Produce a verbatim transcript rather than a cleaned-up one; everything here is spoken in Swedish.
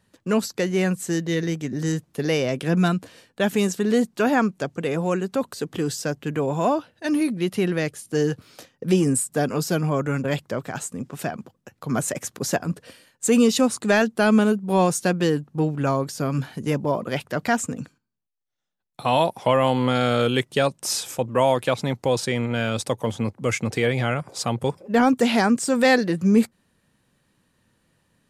Norska gensidiga ligger lite lägre, men där finns väl lite att hämta på det hållet också. Plus att du då har en hygglig tillväxt i vinsten och sen har du en direktavkastning på fem komma sex procent. Så ingen kioskvälta, men ett bra stabilt bolag som ger bra direktavkastning. Ja, har de eh, lyckats fått bra avkastning på sin eh, Stockholms börsnotering här, Sampo? Det har inte hänt så väldigt mycket.